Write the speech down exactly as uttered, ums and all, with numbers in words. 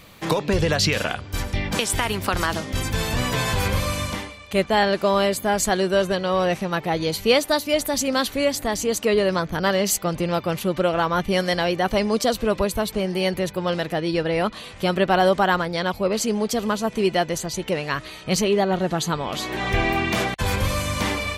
COPE de la Sierra. Estar informado. ¿Qué tal? ¿Cómo estás? Saludos de nuevo de Gemma Calles. Fiestas, fiestas y más fiestas. Y es que Hoyo de Manzanares continúa con su programación de Navidad. Hay muchas propuestas pendientes como el Mercadillo Hebreo que han preparado para mañana jueves y muchas más actividades. Así que venga, enseguida las repasamos.